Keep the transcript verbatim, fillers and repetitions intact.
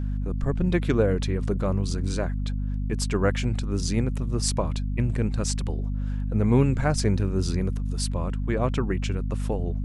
The perpendicularity of the gun was exact, its direction to the zenith of the spot incontestable, and the moon passing to the zenith of the spot, we ought to reach it at the full.